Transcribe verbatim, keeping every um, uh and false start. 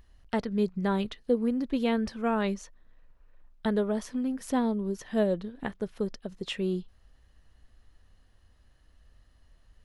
At midnight the wind began to rise, and a rustling sound was heard at the foot of the tree.